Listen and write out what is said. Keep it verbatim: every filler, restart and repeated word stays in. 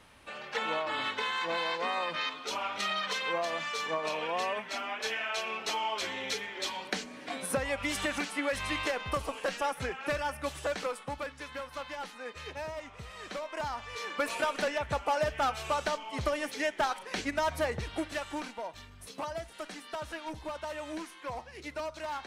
Zajebiście rzuciłeś dzikiem, to są te czasy. Teraz go przeproś, bo będziesz miał zawiasy. Ej, dobra, bez prawda jaka paleta. Wpadam i to jest nie tak. Inaczej, głupia kurwo. Z palet to ci starzy układają łóżko. I dobra,